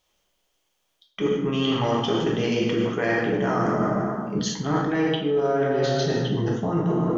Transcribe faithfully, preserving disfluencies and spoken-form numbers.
Took me most of the day to track you down. It's not like you are just checking the phone book.